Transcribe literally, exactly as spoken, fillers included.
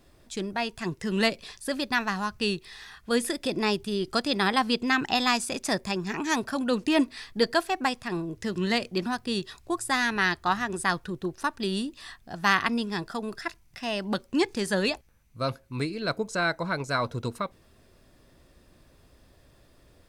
chuyến bay thẳng thường lệ giữa Việt Nam và Hoa Kỳ. Với sự kiện này thì có thể nói là Vietnam Airlines sẽ trở thành hãng hàng không đầu tiên được cấp phép bay thẳng thường lệ đến Hoa Kỳ, quốc gia mà có hàng rào thủ tục pháp lý và an ninh hàng không khắt khe bậc nhất thế giới. Vâng, Mỹ là quốc gia có hàng rào thủ tục pháp